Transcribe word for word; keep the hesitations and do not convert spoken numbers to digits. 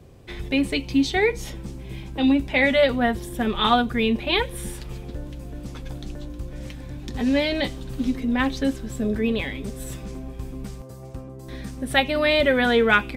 basic t-shirts, and we've paired it with some olive green pants. And then you can match this with some green earrings. The second way to really rock